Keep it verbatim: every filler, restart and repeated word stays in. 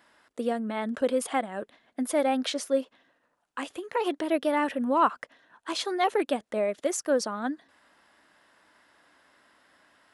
The young man put his head out and said anxiously, "I think I had better get out and walk. I shall never get there if this goes on."